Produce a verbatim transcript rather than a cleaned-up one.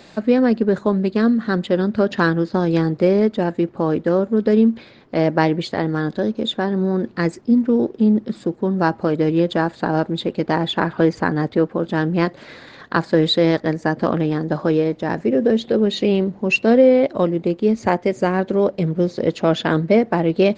جوی هم اگه بخوام بگم همچنان تا چند روز آینده جوی پایدار رو داریم برای بیشتر مناطق کشورمون. از این رو این سکون و پایداری جو سبب میشه که در شهرهای صنعتی و پرجمعیت افزایش غلظت آلاینده های جوی رو داشته باشیم. هشدار آلودگی سطح زرد رو امروز چهارشنبه برای